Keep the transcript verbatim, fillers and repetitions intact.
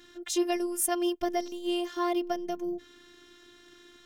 ಪಕ್ಷಿಗಳು ಸಮೀಪದಲ್ಲಿಯೇ ಹಾರಿ ಬಂದವು.